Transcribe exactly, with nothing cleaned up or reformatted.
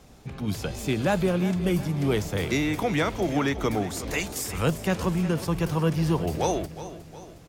pouces. C'est la berline made in U S A. Et combien pour rouler comme aux States? vingt-quatre mille neuf cent quatre-vingt-dix euros. Wow.